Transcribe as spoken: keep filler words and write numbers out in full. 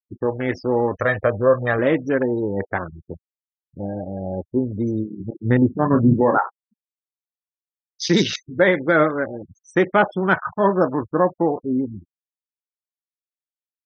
ci ho messo trenta giorni a leggere e tanto, eh, quindi me li sono divorati. Sì, beh, beh, se faccio una cosa purtroppo io-